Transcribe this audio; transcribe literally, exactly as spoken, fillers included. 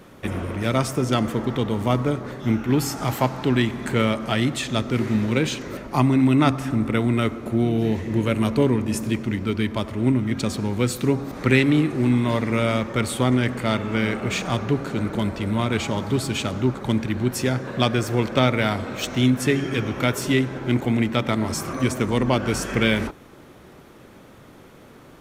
Iar astăzi am făcut o dovadă în plus a faptului că aici, la Târgu Mureș, am înmânat împreună cu guvernatorul districtului doi doi patru unu, Mircea Solovăstru, premii unor persoane care își aduc în continuare și au adus și aduc contribuția la dezvoltarea științei, educației în comunitatea noastră. Este vorba despre